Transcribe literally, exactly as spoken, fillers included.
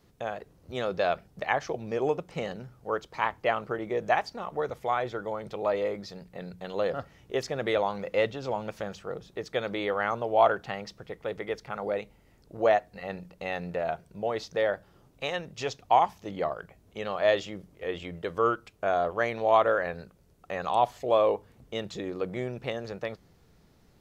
uh, you know, the, the actual middle of the pen where it's packed down pretty good, that's not where the flies are going to lay eggs and, and, and live. Huh. It's going to be along the edges, along the fence rows. It's going to be around the water tanks, particularly if it gets kind of wet, wet and, and uh, moist there, and just off the yard. You know, as you, as you divert uh, rainwater and, and off flow into lagoon pens and things.